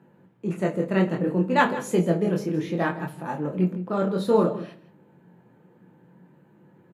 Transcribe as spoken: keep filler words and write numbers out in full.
il sette trenta precompilato, se davvero si riuscirà a farlo. Ricordo solo